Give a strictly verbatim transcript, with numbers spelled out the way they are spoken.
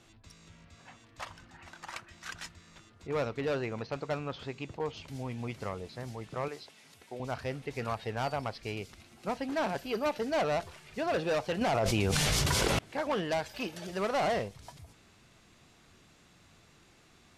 Y bueno, que ya os digo, me están tocando unos equipos muy, muy troles, ¿eh? Muy troles, con una gente que no hace nada más que... No hacen nada, tío, no hacen nada. Yo no les veo hacer nada, tío. Cago en las... De verdad, ¿eh?